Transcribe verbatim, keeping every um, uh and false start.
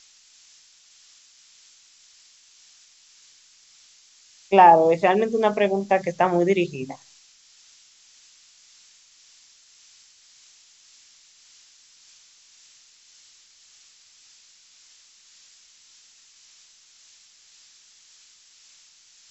Claro, es realmente una pregunta que está muy dirigida.